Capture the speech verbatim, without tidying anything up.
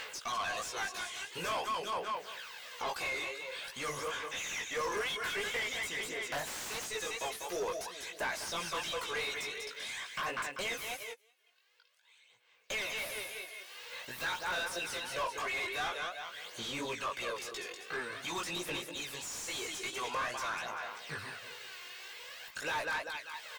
Oh, it's like no, no, no. Okay, you're you're recreating a system of thought that somebody created, and if if that person did not create that, you would not be able to do it. You wouldn't even even even see it in your mind's eye. Like like.